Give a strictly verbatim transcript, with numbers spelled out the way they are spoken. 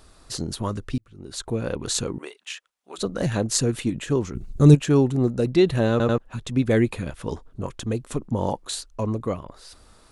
reasons why the people in the square were so rich was that they had so few children, and the children that they did have had to be very careful not to make footmarks on the grass.